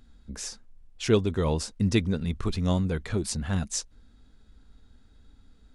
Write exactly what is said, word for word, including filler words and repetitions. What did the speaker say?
"Gss!" shrilled the girls, indignantly putting on their coats and hats.